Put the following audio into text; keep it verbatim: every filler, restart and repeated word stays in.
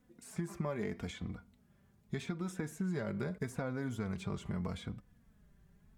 Sis Maria'ya taşındı. Yaşadığı sessiz yerde eserler üzerine çalışmaya başladı.